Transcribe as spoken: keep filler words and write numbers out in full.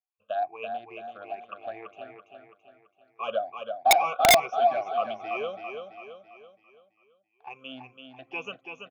that way maybe for like a player two? I don't. I don't. I, I honestly don't. I mean, do you? I mean, it doesn't doesn't.